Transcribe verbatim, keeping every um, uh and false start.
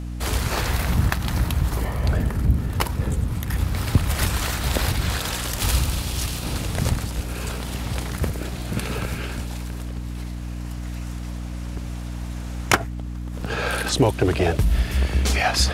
Smoked him again. Yes.